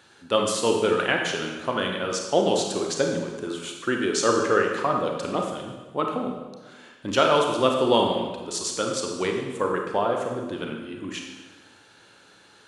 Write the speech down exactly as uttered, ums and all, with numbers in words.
done so bitter an action and coming as almost to extenuate his previous arbitrary conduct to nothing, went home, and Giles was left alone to the suspense of waiting for a reply from the divinity who